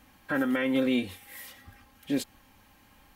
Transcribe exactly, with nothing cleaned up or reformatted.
kind of manually just